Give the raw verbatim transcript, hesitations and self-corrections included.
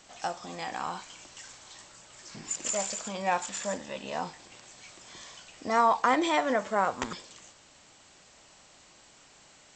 I'll clean that off. So we got to clean it off before the video. Now, I'm having a problem.